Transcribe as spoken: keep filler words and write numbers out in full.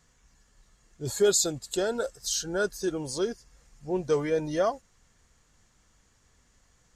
Deffir-sent kan tecna-d tlemẓit Bundawyania.